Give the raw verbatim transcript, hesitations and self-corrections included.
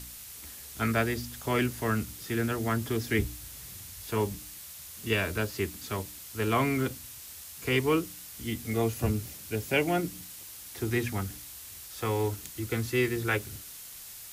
and that is coil for cylinder one, two, three. So yeah, that's it. So the long cable, it goes from the third one to this one. So you can see it is like